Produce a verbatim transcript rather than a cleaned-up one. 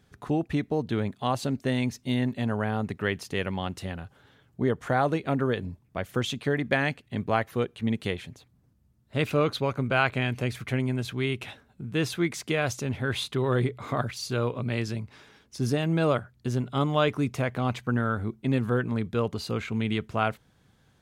Cool people doing awesome things in and around the great state of Montana. We are proudly underwritten by First Security Bank and Blackfoot Communications. Hey folks, welcome back and thanks for tuning in this week. This week's guest and her story are so amazing. Suzanne Miller is an unlikely tech entrepreneur who inadvertently built a social media platform.